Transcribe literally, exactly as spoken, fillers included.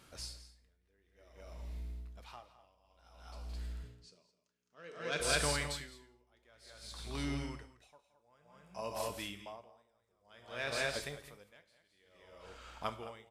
Yes. There you go. Of how to out. So, all right, well, that's, that's going to, I guess, conclude part one of the modeling of the wine glass. I think for the next video, I'm going